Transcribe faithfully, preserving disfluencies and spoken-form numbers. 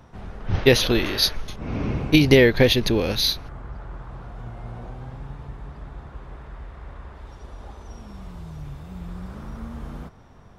Yes, please. He's there crashing to us.